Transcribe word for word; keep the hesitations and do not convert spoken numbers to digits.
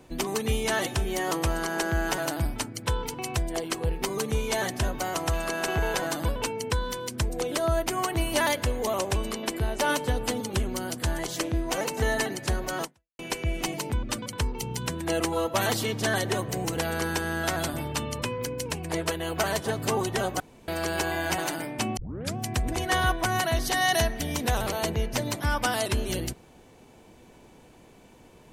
Duniya iyawa, rayuwar duniya tabawa. Wayo duniya duwawun ka za ta kunyi makashi wata ranta ma. Na ruwa ba shi ta da kura, ai bana ba ta kau da ba. Mina fara sharafi na da tun a bariyar